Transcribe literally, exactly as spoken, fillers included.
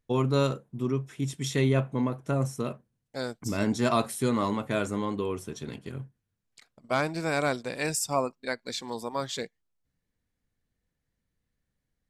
Orada durup hiçbir şey yapmamaktansa Evet. bence aksiyon almak her zaman doğru seçenek ya. Bence de herhalde en sağlıklı yaklaşım o zaman şey